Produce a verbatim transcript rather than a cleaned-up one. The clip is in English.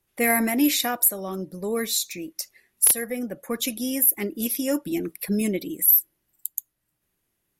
There are many shops along Bloor Street, serving the Portuguese and Ethiopian communities.